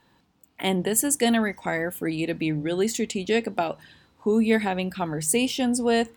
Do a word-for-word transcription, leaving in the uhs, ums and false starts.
And this is going to require for you to be really strategic about who you're having conversations with,